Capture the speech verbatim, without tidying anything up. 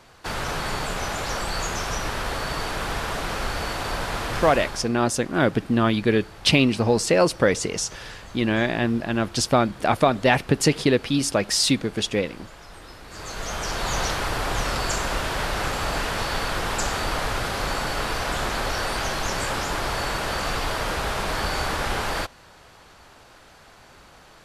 products, and now it's like, no, but now you got to change the whole sales process, you know, and and I've just found I found that particular piece like super frustrating.